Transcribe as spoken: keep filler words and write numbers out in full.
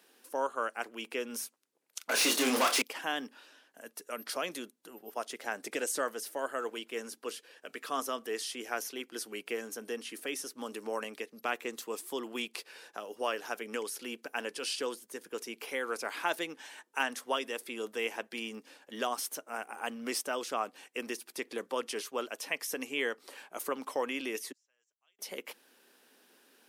for her at weekends. She's doing what she can uh, and trying to do what she can to get a service for her weekends, but uh, because of this she has sleepless weekends, and then she faces Monday morning getting back into a full week uh, while having no sleep, and it just shows the difficulty carers are having and why they feel they have been lost uh, and missed out on in this particular budget. Well, a text in here uh, from Cornelius who says, I take